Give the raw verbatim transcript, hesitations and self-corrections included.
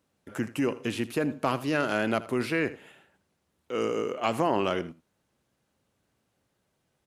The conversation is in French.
La culture égyptienne parvient à un apogée euh, avant la